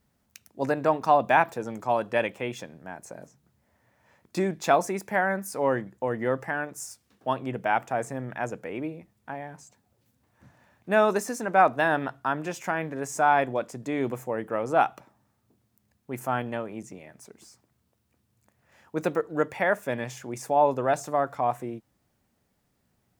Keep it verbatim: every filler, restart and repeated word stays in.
Well, then don't call it baptism, call it dedication, Matt says. Do Chelsea's parents or, or your parents want you to baptize him as a baby? I asked. No, this isn't about them. I'm just trying to decide what to do before he grows up. We find no easy answers. With the b- repair finished, we swallow the rest of our coffee,